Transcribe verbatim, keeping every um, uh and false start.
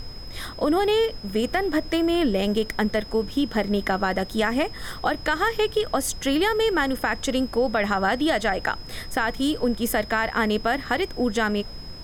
उन्होंने वेतन भत्ते में लैंगिक अंतर को भी भरने का वादा किया है और कहा है कि ऑस्ट्रेलिया में मैन्युफैक्चरिंग को बढ़ावा दिया जाएगा। साथ ही उनकी सरकार आने पर हरित ऊर्जा में